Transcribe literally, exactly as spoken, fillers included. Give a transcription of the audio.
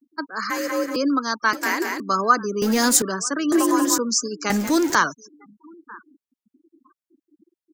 Hairudin mengatakan bahwa dirinya sudah sering mengonsumsi ikan buntal.